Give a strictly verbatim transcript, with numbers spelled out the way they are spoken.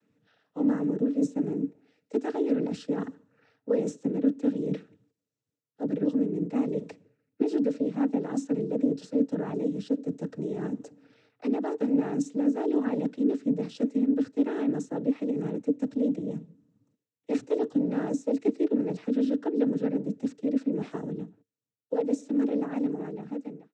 ومع مرور الزمن تتغير الأشياء ويستمر التغيير. وبالرغم من ذلك نجد في هذا العصر الذي تسيطر عليه شتى التقنيات أن بعض الناس لا زالوا عالقين في دهشتهم باختراع مصابيح الإنارة التقليدية. يختلق الناس الكثير من الحجج قبل مجرد التفكير في المحاولة، وإذا استمر العالم على هذا النحو